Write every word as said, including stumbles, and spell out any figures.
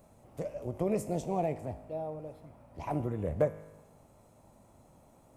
وتونس شنو رايك فيها؟ لا ولا سمح. الحمد لله.